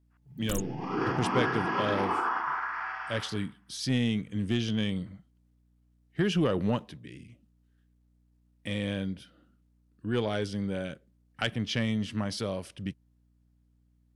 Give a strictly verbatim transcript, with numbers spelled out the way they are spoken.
you know, the perspective of actually seeing, envisioning, here's who I want to be, and realizing that I can change myself to be